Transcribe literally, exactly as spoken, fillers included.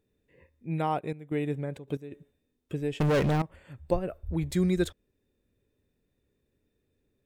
not in the greatest mental posi- position right now, but we do need to talk